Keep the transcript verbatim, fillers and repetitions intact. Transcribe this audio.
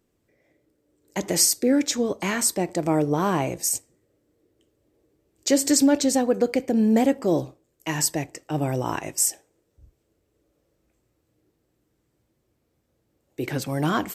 at the spiritual aspect of our lives, just as much as I would look at the medical aspect of our lives. Because we're not